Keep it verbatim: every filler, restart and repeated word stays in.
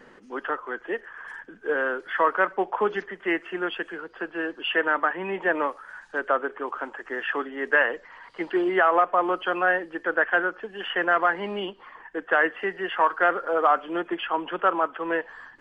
বৈঠক হয়েছে। সরকার পক্ষ যেটি চেয়েছিল সেটি হচ্ছে যে সেনাবাহিনী যেন তাদেরকে ওখান থেকে সরিয়ে দেয়, কিন্তু এই আলাপ আলোচনায় যেটা দেখা যাচ্ছে যে সেনাবাহিনী চাইছে যে সরকার রাজনৈতিক সমঝোতার মাধ্যমে